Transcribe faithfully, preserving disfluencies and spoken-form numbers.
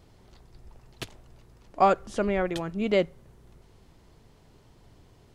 Oh, somebody already won. You did.